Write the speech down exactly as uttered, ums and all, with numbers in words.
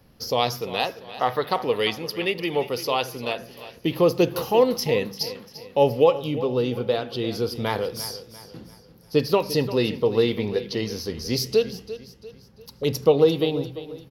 precise than that uh, for a couple of reasons. We need to be more precise than that because the content of what you believe about Jesus matters. So it's not simply believing that Jesus existed, it's believing